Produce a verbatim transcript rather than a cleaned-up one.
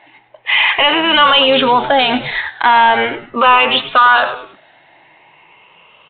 I know this is not my usual thing, um, but I just thought